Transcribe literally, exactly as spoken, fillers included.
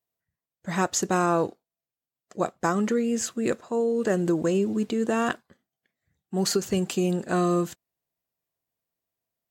perhaps about what boundaries we uphold and the way we do that. I'm also thinking of